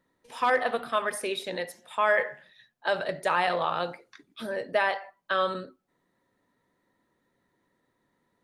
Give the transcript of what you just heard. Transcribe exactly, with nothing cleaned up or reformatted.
part of a conversation. It's part of a dialogue that um,